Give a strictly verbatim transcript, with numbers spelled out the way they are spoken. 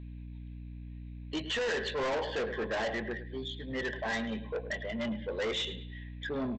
The turrets were also provided with dehumidifying equipment and insulation to